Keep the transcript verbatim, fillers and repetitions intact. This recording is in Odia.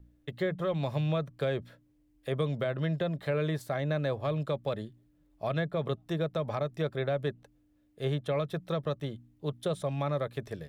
କ୍ରିକେଟର ମହମ୍ମଦ କୈଫ୍ ଏବଂ ବ୍ୟାଡମିଣ୍ଟନ ଖେଳାଳି ସାଇନା ନେହୱାଲଙ୍କ ପରି ଅନେକ ବୃତ୍ତିଗତ ଭାରତୀୟ କ୍ରୀଡ଼ାବିତ୍ ଏହି ଚଳଚ୍ଚିତ୍ର ପ୍ରତି ଉଚ୍ଚ ସମ୍ମାନ ରଖିଥିଲେ ।